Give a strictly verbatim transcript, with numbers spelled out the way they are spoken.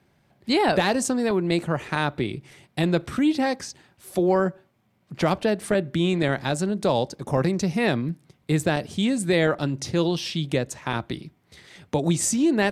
Yeah. That is something that would make her happy. And the pretext for Drop Dead Fred being there as an adult, according to him, is that he is there until she gets happy. But we see in that